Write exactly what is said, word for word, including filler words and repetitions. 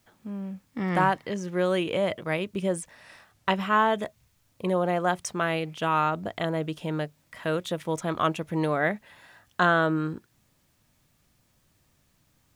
Mm. Mm. That is really it, right? Because I've had, you know, when I left my job and I became a coach, a full-time entrepreneur, um,